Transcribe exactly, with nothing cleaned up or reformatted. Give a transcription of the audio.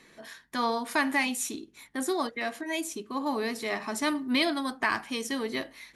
都放在一起。可是我觉得放在一起过后，我又觉得好像没有那么搭配，所以我就